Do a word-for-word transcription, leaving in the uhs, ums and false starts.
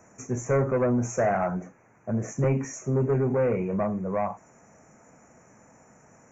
the circle on the sand, and the snake slithered away among the rocks.